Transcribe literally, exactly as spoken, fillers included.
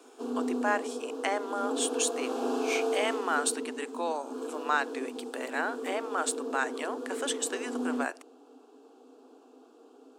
ότι υπάρχει αίμα στους τοίχους, αίμα στο κεντρικό δωμάτιο εκεί πέρα, αίμα στο μπάνιο, καθώς και στο ίδιο το κρεβάτι.